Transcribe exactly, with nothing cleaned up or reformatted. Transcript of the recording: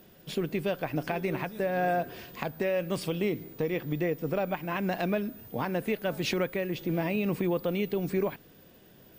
سوء الاتفاق احنا قاعدين حتى حتى نصف الليل تاريخ بداية الإضراب. احنا عندنا أمل وعندنا ثقة في الشركاء الاجتماعيين وفي وطنيتهم وفي روح